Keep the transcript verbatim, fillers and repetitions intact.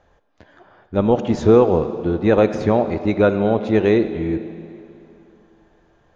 L'amortisseur de direction est également tiré du